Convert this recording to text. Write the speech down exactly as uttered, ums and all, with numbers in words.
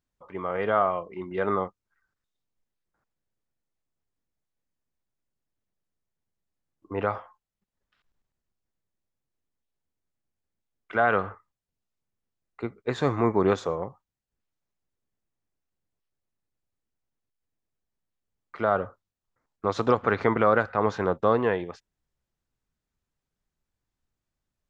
primavera o invierno. Mira, claro, que eso es muy curioso, ¿no? Claro. Nosotros, por ejemplo, ahora estamos en otoño y